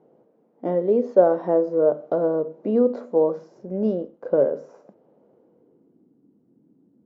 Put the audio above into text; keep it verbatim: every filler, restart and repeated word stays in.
And Lisa has a, a beautiful sneakers.